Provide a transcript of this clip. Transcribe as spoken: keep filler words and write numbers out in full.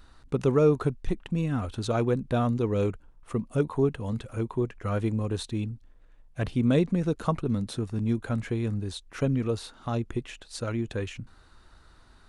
but the rogue had picked me out as I went down the road from Oakwood on to Oakwood, driving Modestine, and he made me the compliments of the new country in this tremulous, high-pitched salutation.